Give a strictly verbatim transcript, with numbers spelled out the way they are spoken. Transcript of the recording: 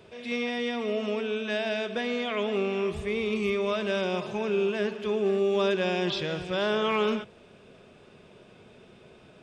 يوم لا بيع فيه ولا خلة ولا شفاعة